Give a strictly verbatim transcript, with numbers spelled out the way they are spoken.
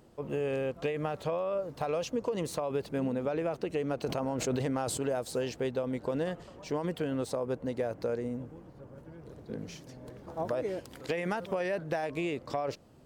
قیمت ها تلاش میکنیم ثابت بمونه، ولی وقتی قیمت تمام شده محصول افزایش پیدا میکنه شما میتونین رو ثابت نگه دارین؟ قیمت باید دقیق کار